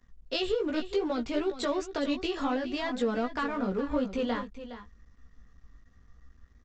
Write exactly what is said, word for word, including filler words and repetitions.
ଏହି ମୃତ୍ୟୁ ମଧ୍ୟରୁ ଚଉସ୍ତରୀଟି ହଳଦିଆ ଜ୍ୱର କାରଣରୁ ହୋଇଥିଲା।